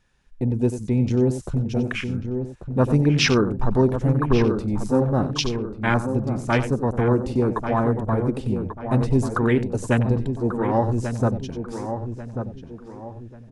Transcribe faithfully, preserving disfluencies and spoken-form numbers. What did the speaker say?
In this dangerous conjunction, nothing ensured public tranquility so much as the decisive authority acquired by the king and his great ascendant over all his subjects.